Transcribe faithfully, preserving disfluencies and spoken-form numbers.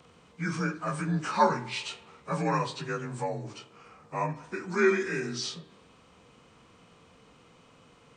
you've have encouraged everyone else to get involved. Um, it really is